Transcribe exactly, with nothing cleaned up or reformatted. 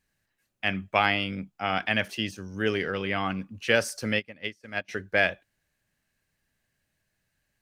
and buying uh, N F Ts really early on just to make an asymmetric bet.